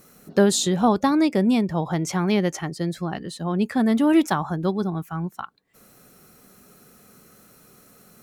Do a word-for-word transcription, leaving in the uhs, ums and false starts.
的时候，当那个念头很强烈的产生出来的时候，你可能就会去找很多不同的方法。